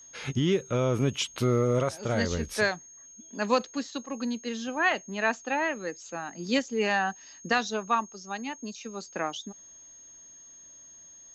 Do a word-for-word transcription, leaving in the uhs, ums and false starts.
И, значит, расстраивается. Значит, вот пусть супруга не переживает, не расстраивается. Если даже вам позвонят, ничего страшного.